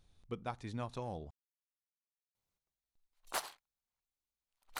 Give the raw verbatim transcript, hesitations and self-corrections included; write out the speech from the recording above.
But that is not all.